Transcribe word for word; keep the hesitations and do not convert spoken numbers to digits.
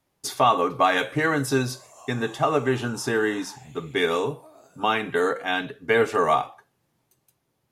was followed by appearances in the television series "The Bill", "Minder", and "Bergerac".